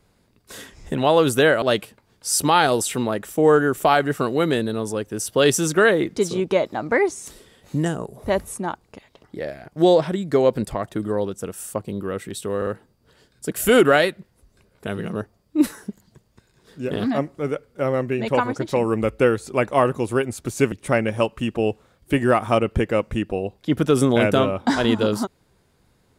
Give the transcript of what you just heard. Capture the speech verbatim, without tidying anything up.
And while I was there, like smiles from like four or five different women, and I was like, this place is great. Did so, you get numbers? No. That's not good. Yeah. Well, how do you go up and talk to a girl that's at a fucking grocery store? It's like food, right? Can I have your number? Yeah, yeah. I'm, I'm being told from the control room that there's like articles written specific trying to help people figure out how to pick up people. Can you put those in the link down? Uh, I need those.